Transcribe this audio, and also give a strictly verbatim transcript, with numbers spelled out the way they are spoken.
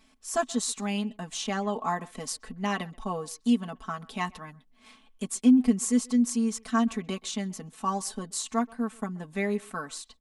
Such a strain of shallow artifice could not impose even upon Catherine. Its inconsistencies, contradictions, and falsehoods struck her from the very first.